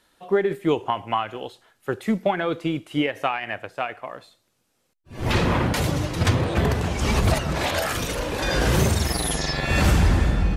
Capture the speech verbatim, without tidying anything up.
upgraded fuel pump modules for two point oh T T S I and F S I cars.